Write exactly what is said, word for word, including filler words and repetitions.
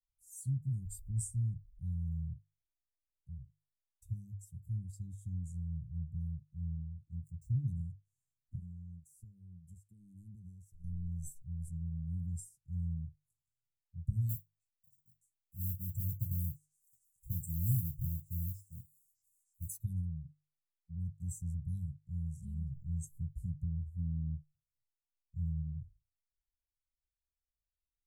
super explicit uh, uh, talks or conversations uh, about um, infertility. And so just going into this, I was I was a little nervous. Um, but like we talked about towards the end of the podcast, it's kind of what this is about. Is uh, is for people who um,